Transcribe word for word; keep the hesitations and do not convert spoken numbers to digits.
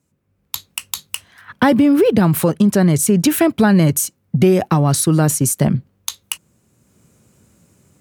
I been read am for internet say different planets dey our solar system.